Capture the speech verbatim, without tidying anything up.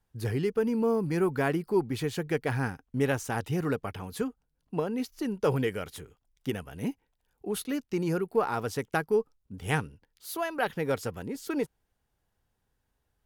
जहिले पनि म मेरो गाडीको विशेषज्ञकहाँ मेरा साथीहरूलाई पठाउँछु, म निश्चिन्त हुने गर्छु किनभने उसले तिनीहरूको आवश्यकताको ध्यान स्वयं राख्ने गर्छ भनी सुनि